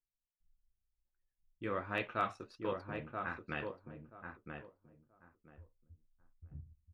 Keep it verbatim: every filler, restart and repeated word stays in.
You're a high class of sportsman, Ahmed. Ahmed. Ahmed.